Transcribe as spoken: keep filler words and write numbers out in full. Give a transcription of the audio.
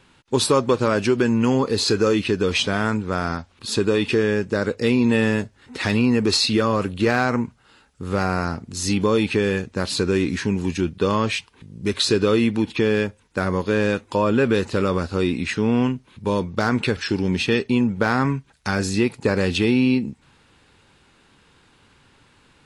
استاد با توجه به نوع صدایی که داشتند و صدایی که در عین طنین بسیار گرم و زیبایی که در صدای ایشون وجود داشت، یک صدایی بود که در واقع قالب تلاوت‌های ایشون با بم که شروع میشه، این بم از یک درجه‌ای